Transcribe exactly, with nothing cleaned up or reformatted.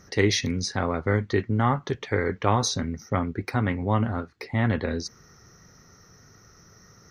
Expectations, however, did not deter Dawson from becoming one of Canada's